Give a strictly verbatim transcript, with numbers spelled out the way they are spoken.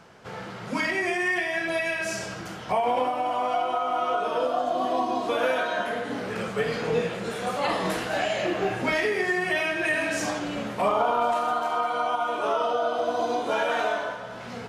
When it's all over, when it's all